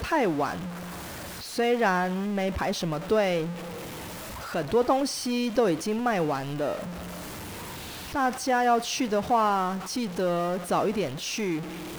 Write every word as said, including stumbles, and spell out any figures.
太晚，虽然没排什么队，很多东西都已经卖完了。大家要去的话，记得早一点去，